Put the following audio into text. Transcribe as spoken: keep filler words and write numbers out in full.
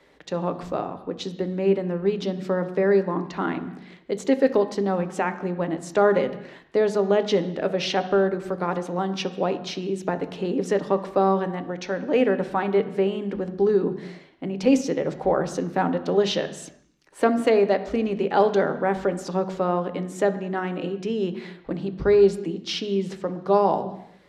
de Roquefort, which has been made in the region for a very long time. It's difficult to know exactly when it started. There's a legend of a shepherd who forgot his lunch of white cheese by the caves at Roquefort and then returned later to find it veined with blue, and he tasted it, of course, and found it delicious. Some say that Pliny the Elder referenced Roquefort in seventy-nine A D when he praised the cheese from Gaul.